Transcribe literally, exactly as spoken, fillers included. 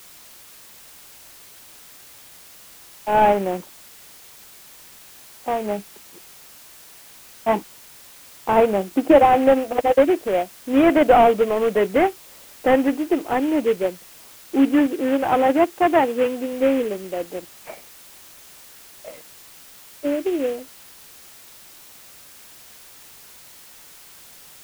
Aynen. Aynen. Heh, aynen. Bir kere annem bana dedi ki, niye dedi aldın onu dedi. Ben de dedim, anne dedim, ucuz ürün alacak kadar zengin değilim dedim. Öyle mi?